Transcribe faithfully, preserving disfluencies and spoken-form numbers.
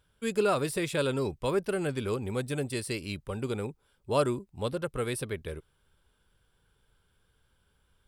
పూర్వీకుల అవశేషాలను పవిత్ర నదిలో నిమజ్జనం చేసే ఈ పండుగను వారు మొదట ప్రవేశపెట్టారు.